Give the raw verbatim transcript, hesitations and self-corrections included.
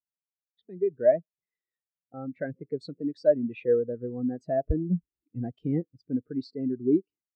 It's been good, Gray. I'm trying to think of something exciting to share with everyone that's happened, and I can't. It's been a pretty standard week.